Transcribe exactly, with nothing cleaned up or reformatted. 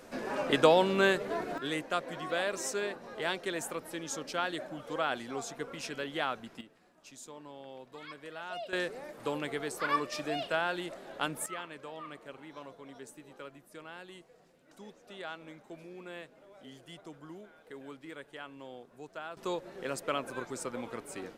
E donne, le età più diverse e anche le estrazioni sociali e culturali, lo si capisce dagli abiti. Ci sono donne velate, donne che vestono l'occidentali, anziane donne che arrivano con i vestiti tradizionali, tutti hanno in comune il dito blu, che vuol dire che hanno votato, e la speranza per questa democrazia.